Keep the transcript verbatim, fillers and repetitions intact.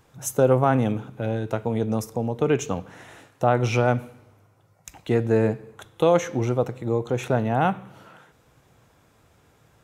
sterowaniem taką jednostką motoryczną. Także kiedy ktoś używa takiego określenia,